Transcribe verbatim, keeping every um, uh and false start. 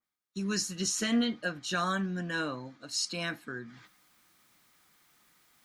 He was the descendant of John Monod of Stamford.